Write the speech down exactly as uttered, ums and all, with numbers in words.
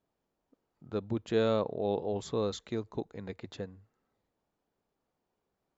The butcher was also a skilled cook in the kitchen.